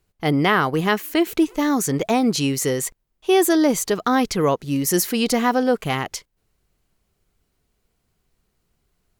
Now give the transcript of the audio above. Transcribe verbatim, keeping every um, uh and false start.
And now we have fifty thousand end users. Here's a list of ITEROP users for you to have a look at.